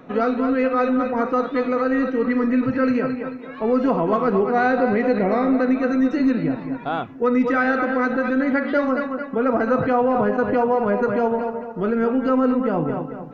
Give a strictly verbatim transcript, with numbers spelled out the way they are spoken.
जाल जो एक आदमी ने पांच सात फेंक लगा लिए, चौथी मंजिल पे चढ़ गया और वो जो हवा का झोंका आया तो वहीं से धड़ाम तरीके से नीचे गिर गया। हाँ। वो नीचे आया तो पांच दस जने इकट्ठे हुए, बोले भाई साहब क्या हुआ, भाई साहब क्या हुआ, भाई साहब क्या हुआ, बोले मेरे को क्या मालूम क्या हुआ।